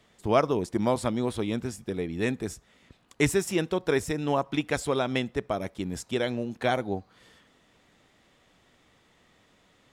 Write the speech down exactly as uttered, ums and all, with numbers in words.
Estuardo, estimados amigos oyentes y televidentes, ese ciento trece no aplica solamente para quienes quieran un cargo